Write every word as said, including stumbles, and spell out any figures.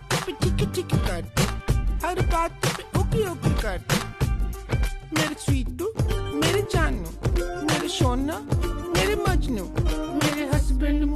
Chicky chicky cut, हर बात पे okay okay cut. मेरे स्वीटू, मेरे जानू, मेरे सोना, मेरे मजनू, मेरे हस्बैंड